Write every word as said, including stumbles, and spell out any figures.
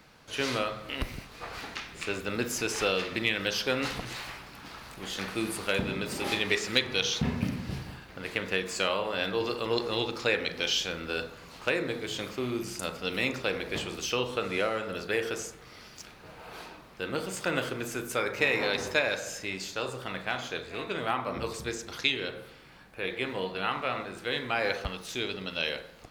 Truma says the mitzvah of Binyan Mishkan, which includes the mitzvah of Binyan Beis Hamikdash, when they came to Yisrael, and all the, all the Klei Mikdash. And the Klei Mikdash includes, uh, the main Klei Mikdash was the Shulchan, the Aron, the Mizbechas. The Mechus Chinuch Mitzvah Tzadikei, Aistes, he tells the Chanukashev, if you look at the Rambam, Hilchos Beis Mechira, Per Gimel, the Rambam is very mayach on the tzur of the Menorah.